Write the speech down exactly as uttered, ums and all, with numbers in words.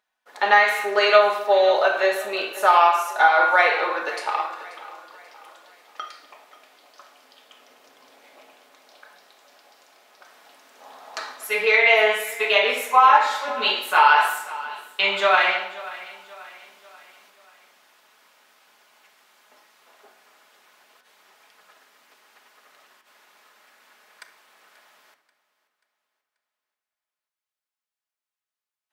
a nice ladle full of this meat sauce uh, right over the top. So here it is, spaghetti squash with meat sauce. Enjoy.